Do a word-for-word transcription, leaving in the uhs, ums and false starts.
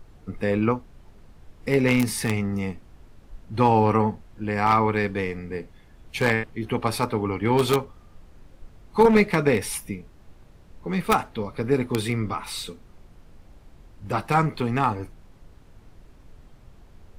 mantello e le insegne d'oro, le auree bende, cioè il tuo passato glorioso. Come cadesti? Come hai fatto a cadere così in basso, da tanto in alto?